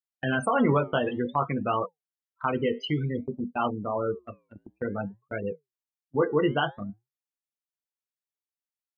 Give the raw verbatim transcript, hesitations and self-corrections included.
And I saw on your website that you're talking about how to get two hundred fifty thousand dollars of unsecured lines of credit. Where, where does that from?